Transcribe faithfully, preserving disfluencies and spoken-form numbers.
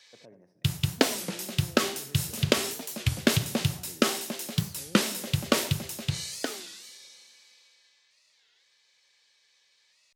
当たりですね。